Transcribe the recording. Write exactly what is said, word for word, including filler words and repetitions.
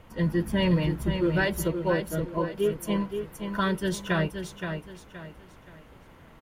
Entertainment to provide support on updating Counter-Strike.